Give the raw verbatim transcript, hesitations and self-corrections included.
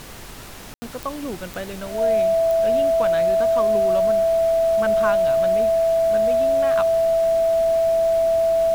มันก็ต้องอยู่กันไปเลยนะเว้ยแล้วยิ่งกว่านั้นคือถ้าเขารู้แล้วมันมันพังอ่ะมันไม่มันไม่ยิ่งน่าอับ